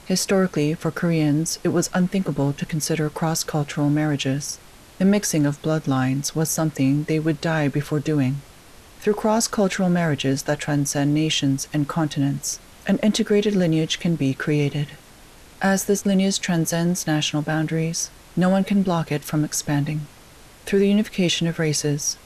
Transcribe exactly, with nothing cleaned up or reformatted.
Historically, for Koreans, it was unthinkable to consider cross-cultural marriages. The mixing of bloodlines was something they would die before doing. Through cross-cultural marriages that transcend nations and continents, an integrated lineage can be created. As this lineage transcends national boundaries, no one can block it from expanding. Through the unification of races,